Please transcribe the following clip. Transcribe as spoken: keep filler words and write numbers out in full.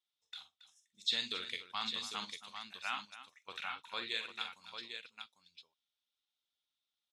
dicendole che quando Cristo potrà accoglierla con gioia.